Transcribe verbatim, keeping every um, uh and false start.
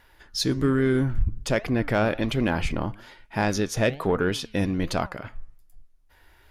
Subaru Technica International has its headquarters in Mitaka.